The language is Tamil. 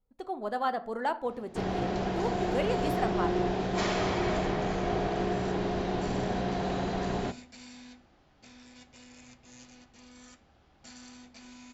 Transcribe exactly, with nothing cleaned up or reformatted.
த்துக்கும் உதவாத பொருளா போட்டு வச்சிருக்கேன். தூக்கி வெளியே வீசுறேன் பாரு.